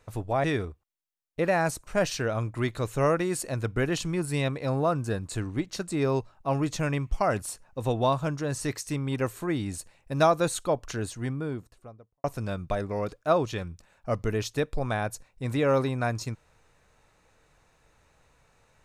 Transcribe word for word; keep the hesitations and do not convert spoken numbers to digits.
of Y two. It adds pressure on Greek authorities and the British Museum in London to reach a deal on returning parts of a one hundred sixty meter frieze and other sculptures removed from the Parthenon by Lord Elgin, a British diplomat in the early nineteenth century.